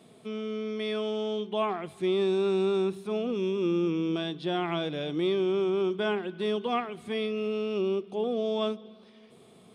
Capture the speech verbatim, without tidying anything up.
من ضعف ثم جعل من بعد ضعف قوة